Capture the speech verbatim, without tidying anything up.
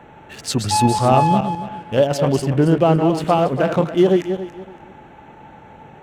zu Besuch haben. Ja, erstmal muss die Bimmelbahn losfahren und dann kommt Erik